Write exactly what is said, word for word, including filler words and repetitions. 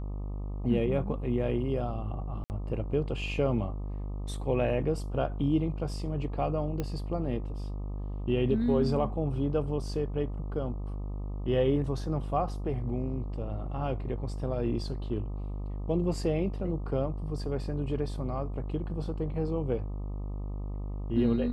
E aí a, e aí a, a terapeuta chama os colegas para irem para cima de cada um desses planetas. E aí depois hum. ela convida você para ir para o campo. E aí você não faz pergunta, ah, eu queria constelar isso, aquilo. Quando você entra no campo, você vai sendo direcionado para aquilo que você tem que resolver. E hum. eu,